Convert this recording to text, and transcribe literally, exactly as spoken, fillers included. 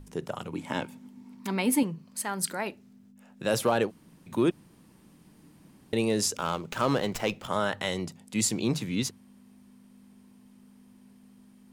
the data we have. Amazing. Sounds great. That's right. It good. Letting us um, come and take part and do some interviews.